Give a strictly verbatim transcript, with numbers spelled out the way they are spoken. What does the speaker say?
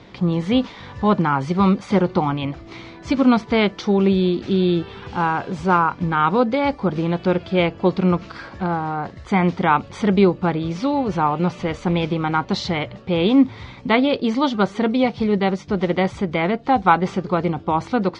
knjizi pod nazivom Serotonin. Sigurno ste čuli i a, za navode koordinatorke Kulturnog a, centra Srbije u Parizu za odnose sa medijima Nataše Pejin, da je izložba Srbija hiljadu devetsto devedeset deveta. dvadeset godina posle, dok